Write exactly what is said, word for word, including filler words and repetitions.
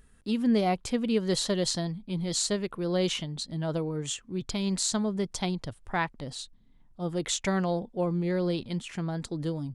Even the activity of the citizen in his civic relations, in other words, retains some of the taint of practice, of external or merely instrumental doing.